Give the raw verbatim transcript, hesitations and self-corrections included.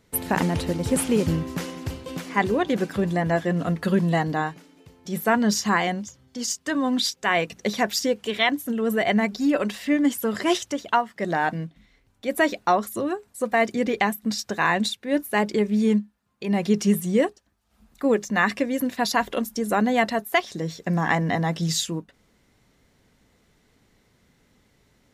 Für ein natürliches Leben. Hallo, liebe Grünländerinnen und Grünländer. Die Sonne scheint, die Stimmung steigt. Ich habe schier grenzenlose Energie und fühle mich so richtig aufgeladen. Geht's euch auch so? Sobald ihr die ersten Strahlen spürt, seid ihr wie energetisiert? Gut, nachgewiesen verschafft uns die Sonne ja tatsächlich immer einen Energieschub.